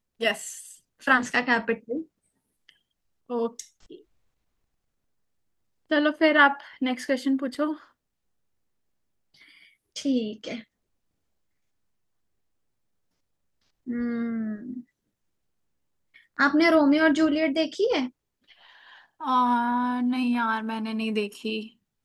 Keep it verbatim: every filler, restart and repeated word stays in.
Yes, France का capital. Okay, चलो फिर आप नेक्स्ट क्वेश्चन पूछो। ठीक है। हम्म आपने रोमियो और जूलियट देखी है? आ, नहीं यार, मैंने नहीं देखी।